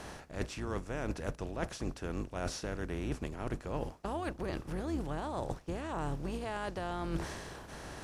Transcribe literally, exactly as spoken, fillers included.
at your event at the Lexington last Saturday evening. How'd it go? Oh, it went really well. Yeah, we had um,